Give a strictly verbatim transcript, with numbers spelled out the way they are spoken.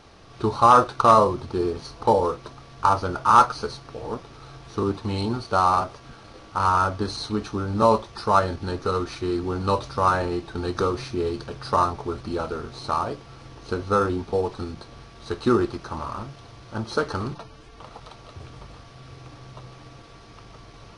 To hard code this port as an access port, so it means that uh, this switch will not try and negotiate, will not try to negotiate a trunk with the other side. It's a very important security command. And second,